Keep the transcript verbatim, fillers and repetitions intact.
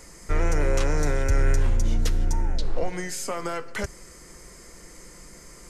Only son that pay